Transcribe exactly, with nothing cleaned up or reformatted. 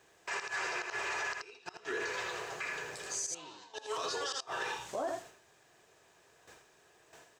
eight hundred. C. Puzzle, sorry. What?